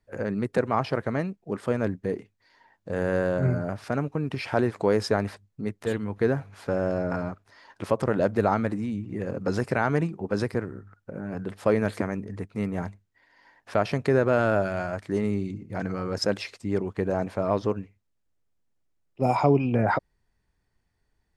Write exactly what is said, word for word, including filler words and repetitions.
الميد ترم عشرة كمان والفاينل الباقي. مم. آه، فانا ما كنتش حالل كويس يعني في الميد ترم وكده. ف الفتره اللي قبل العملي دي آه، بذاكر عملي وبذاكر آه، للفاينل كمان الاتنين يعني. فعشان كده بقى هتلاقيني يعني ما بسألش كتير وكده يعني، فاعذرني. لا، حاول